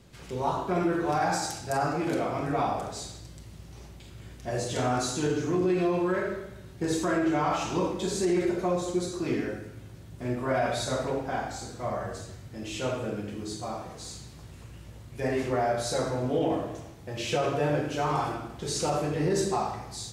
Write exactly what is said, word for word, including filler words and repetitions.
Locked under glass, valued at one hundred dollars. As John stood drooling over it, his friend Josh looked to see if the coast was clear and grabbed several packs of cards and shoved them into his pockets. Then he grabbed several more and shoved them at John to stuff into his pockets.